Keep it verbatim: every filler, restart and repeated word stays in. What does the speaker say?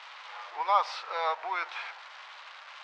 У нас э, будет